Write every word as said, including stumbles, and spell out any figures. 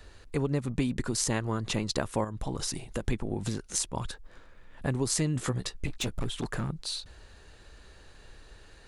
It will never be because San Juan changed our foreign policy that people will visit the spot, and will send from it picture postal cards.